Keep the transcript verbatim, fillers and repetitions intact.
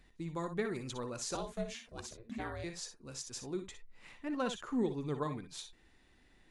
The barbarians were less selfish, less imperious, less dissolute, and less cruel than the Romans.